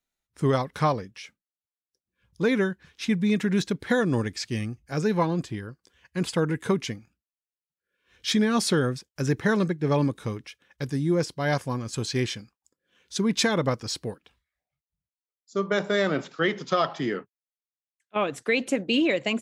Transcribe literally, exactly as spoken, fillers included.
throughout college. Later, she'd be introduced to Paranordic skiing as a volunteer and started coaching. She now serves as a Paralympic development coach at the U S Biathlon Association. So we chat about the sport. So Beth Ann, it's great to talk to you. Oh, it's great to be here. Thanks